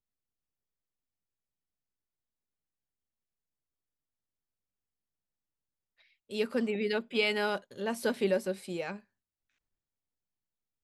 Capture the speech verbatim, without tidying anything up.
Io condivido appieno la sua filosofia.